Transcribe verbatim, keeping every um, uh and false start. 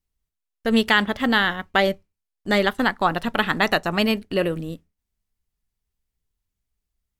จะมีการพัฒนาไปในลักษณะก่อนรัฐประหารได้แต่จะไม่ในเร็วๆนี้